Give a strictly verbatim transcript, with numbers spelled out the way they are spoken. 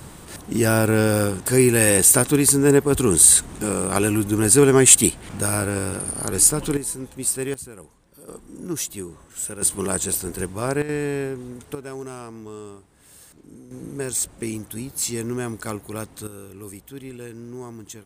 Iar căile statului sunt de nepătruns. Ale lui Dumnezeu le mai știi, dar ale statului sunt misterioase rău. Nu știu să răspund la această întrebare. Totdeauna am mers pe intuiție, nu mi-am calculat loviturile, nu am încercat